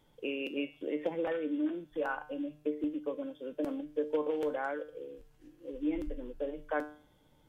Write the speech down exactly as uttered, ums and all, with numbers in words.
Eh, es, esa es la denuncia en específico que nosotros tenemos que corroborar, eh, bien tenemos que descartar